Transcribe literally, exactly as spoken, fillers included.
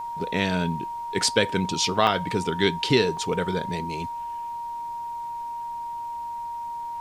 and expect them to survive because they're good kids, whatever that may mean.